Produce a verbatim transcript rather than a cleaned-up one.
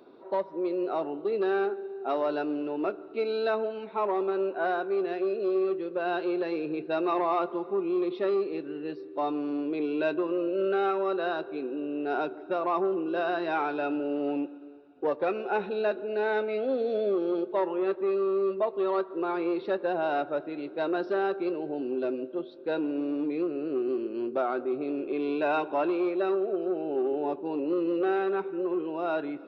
قف من أرضنا أولم نمكن لهم حرما آمنا يجبى إليه ثمرات كل شيء رزقا من لدنا ولكن أكثرهم لا يعلمون وكم أهلكنا من قرية بطرت معيشتها فتلك مساكنهم لم تسكن من بعدهم إلا قليلا وكنا نحن الوارثون